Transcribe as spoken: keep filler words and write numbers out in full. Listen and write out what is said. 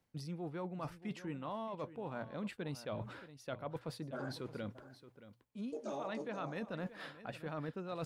desenvolver alguma feature nova, porra, é um diferencial. Você acaba facilitando o seu trampo. E falar em ferramenta, né? As ferramentas, elas